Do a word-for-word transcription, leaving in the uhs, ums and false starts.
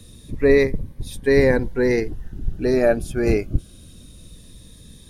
Spray, stay and pray, play and sway.